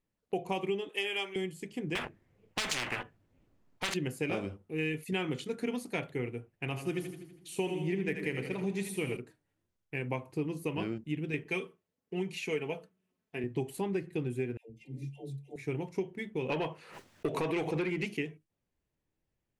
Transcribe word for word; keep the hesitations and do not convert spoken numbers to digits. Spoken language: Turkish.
O kadronun en önemli oyuncusu kimdi? Hacı'ydı. Hacı mesela Tabii. e, final maçında kırmızı kart gördü. Yani aslında biz son yirmi dakikaya mesela Hacı'sız oynadık. Yani baktığımız zaman Evet. yirmi dakika on kişi oynamak, hani doksan dakikanın üzerine on kişi oynamak çok büyük bir olay. Ama o kadro o kadar iyiydi ki